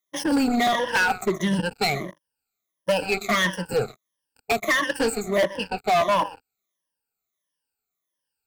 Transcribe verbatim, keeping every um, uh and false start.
actually know how to do the thing that you're trying to do. Incompetence is where people fall off.